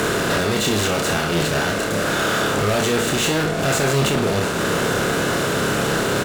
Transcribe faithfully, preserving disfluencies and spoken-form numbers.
همه چیز را تغییر دهد. راجر فیشر پس از اینکه به